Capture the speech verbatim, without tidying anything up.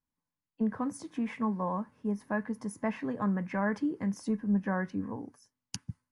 In constitutional law, he has focused especially on majority and supermajority rules.